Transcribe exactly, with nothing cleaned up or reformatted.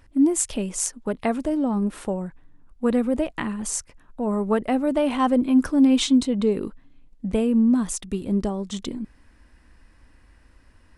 In this case, whatever they long for, whatever they ask, or whatever they have an inclination to do, they must be indulged in.